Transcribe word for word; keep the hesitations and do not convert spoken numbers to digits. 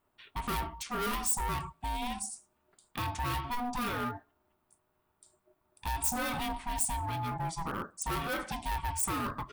If I twice like this, I drag them down. It's not increasing my numbers of words, so I have to give it some